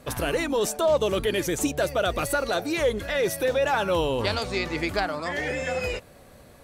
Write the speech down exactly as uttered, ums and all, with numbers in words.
Mostraremos todo lo que necesitas para pasarla bien este verano. Ya nos identificaron, ¿no?